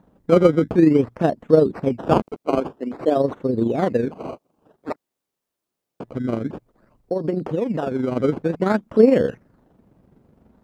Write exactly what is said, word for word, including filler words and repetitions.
Dodo the curious cutthroat had sacrificed themselves for the others, or been killed by the others, is not clear.